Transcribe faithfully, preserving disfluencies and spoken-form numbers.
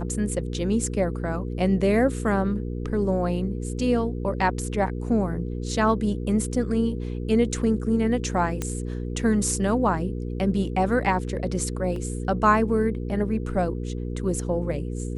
absence of Jimmy Scarecrow, and therefrom purloin, steal, or abstract corn, shall be instantly, in a twinkling and a trice, turn snow white, and be ever after a disgrace, a byword, and a reproach to his whole race.